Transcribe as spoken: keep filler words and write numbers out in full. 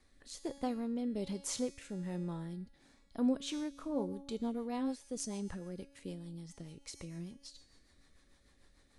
Much that they remembered had slipped from her mind, and what she recalled did not arouse the same poetic feeling as they experienced.